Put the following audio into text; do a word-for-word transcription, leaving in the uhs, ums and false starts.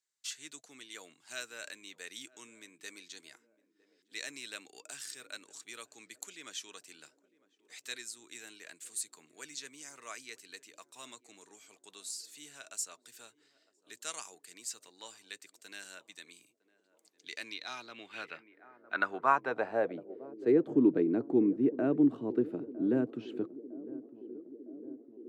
أشهدكم اليوم هذا أني بريء من دم الجميع، لأني لم أؤخر أن أخبركم بكل مشورة الله. احترزوا إذن لأنفسكم ولجميع الرعية التي أقامكم الروح القدس فيها أساقفة لترعوا كنيسة الله التي اقتناها بدمه، لأني أعلم هذا أنه بعد ذهابي سيدخل بينكم ذئاب خاطفة لا تشفق